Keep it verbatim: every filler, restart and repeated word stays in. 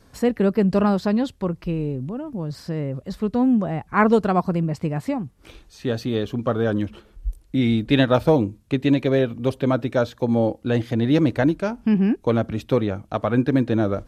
hacer, creo que en torno a dos años, porque, bueno, pues eh, es fruto de un eh, arduo trabajo de investigación. Sí, así es, un par de años. Y tienes razón, ¿qué tiene que ver dos temáticas como la ingeniería mecánica uh-huh. con la prehistoria? Aparentemente nada.